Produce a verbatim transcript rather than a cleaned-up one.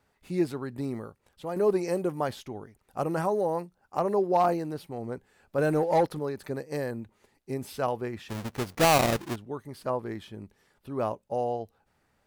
He is a redeemer. So I know the end of my story. I don't know how long. I don't know why in this moment, but I know ultimately it's going to end in salvation because God is working salvation throughout all